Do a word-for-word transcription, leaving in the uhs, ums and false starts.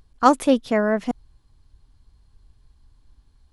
I'll take care of him.